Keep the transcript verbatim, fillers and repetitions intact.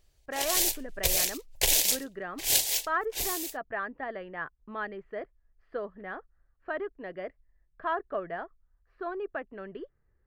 ప్రయాణికుల ప్రయాణం గురుగ్రామ్, పారిశ్రామిక ప్రాంతాలైన మానేసర్, సోహ్నా, ఫరూఖ్నగర్, ఖార్ఖౌడా, సోనిపట్ నుండి